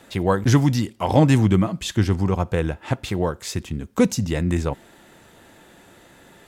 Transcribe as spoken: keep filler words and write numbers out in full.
Happy Work. Je vous dis rendez-vous demain, puisque je vous le rappelle, Happy Work, c'est une quotidienne désormais.